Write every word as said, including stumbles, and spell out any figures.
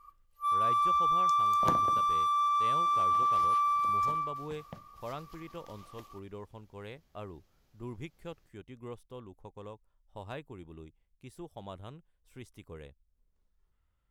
ৰাজ্যসভাৰ সাংসদ হিচাপে তেওঁৰ কাৰ্যকালত মোহন বাবুৱে খৰাং পীড়িত অঞ্চল পৰিদৰ্শন কৰে আৰু দুৰ্ভিক্ষত ক্ষতিগ্ৰস্ত লোকসকলক সহায় কৰিবলৈ কিছু সমাধান সৃষ্টি কৰে।